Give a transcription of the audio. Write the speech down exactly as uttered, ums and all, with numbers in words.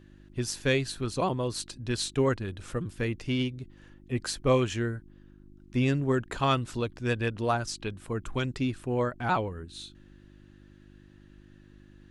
His face was almost distorted from fatigue, exposure, the inward conflict that had lasted for twenty-four hours.